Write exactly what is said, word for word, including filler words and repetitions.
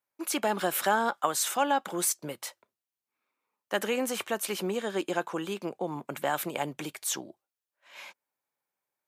singt sie beim Refrain aus voller Brust mit. Da drehen sich plötzlich mehrere ihrer Kollegen um und werfen ihr einen Blick zu.